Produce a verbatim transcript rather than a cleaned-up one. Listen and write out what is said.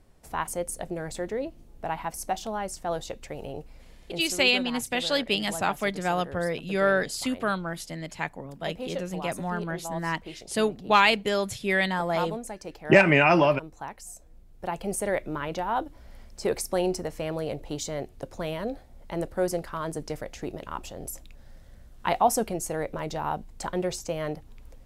facets of neurosurgery, but I have specialized fellowship training. Did you say, I mean, especially being a software developer, you're super immersed in the tech world. Like, it doesn't get more immersed than that. So why build here in L A? Problems I take care of. Yeah, I mean, I love it. Complex, but I consider it my job to explain to the family and patient the plan and the pros and cons of different treatment options. I also consider it my job to understand